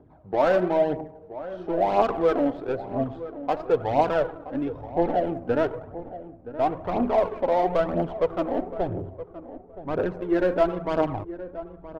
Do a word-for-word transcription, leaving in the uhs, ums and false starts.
Baie maal swaar oor ons is ons as te ware in die grond druk, dan kan daar vrae by ons begin opkom. Maar is die Here dan nie barmhartig?